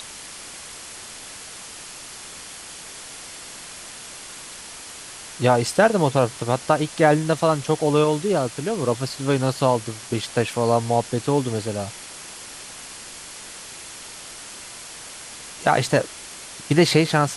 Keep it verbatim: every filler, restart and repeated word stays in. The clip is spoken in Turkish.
Ya isterdim o tarafta. Hatta ilk geldiğinde falan çok olay oldu ya, hatırlıyor musun? Rafa Silva'yı nasıl aldı Beşiktaş falan muhabbeti oldu mesela. Ya işte bir de şey şansı